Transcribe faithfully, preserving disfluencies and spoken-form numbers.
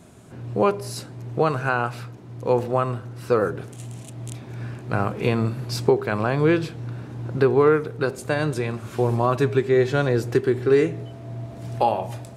What's one half of one third? Now, in spoken language, the word that stands in for multiplication is typically of.